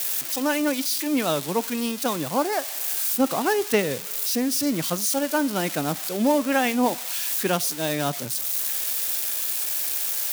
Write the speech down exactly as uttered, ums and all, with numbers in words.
隣のいち組はごろくにんいたのに、あれなんかあえて先生に外されたんじゃないかなって思うぐらいのクラス替えがあったんです